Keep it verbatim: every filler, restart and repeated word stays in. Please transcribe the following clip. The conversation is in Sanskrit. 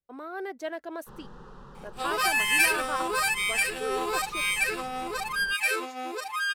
अपमानजनकमस्ति, तथा च महिलाः वस्त्रं पश्यन्ति।